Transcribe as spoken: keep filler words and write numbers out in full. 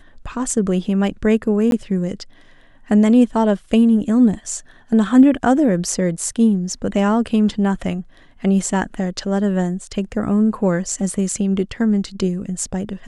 Possibly he might break away through it. And then he thought of feigning illness, and a hundred other absurd schemes, but they all came to nothing, and he sat there to let events take their own course as they seemed determined to do in spite of him.